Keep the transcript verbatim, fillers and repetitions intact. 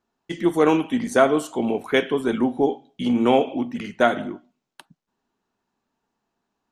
Al principio fueron utilizados como objetos de lujo y no utilitario.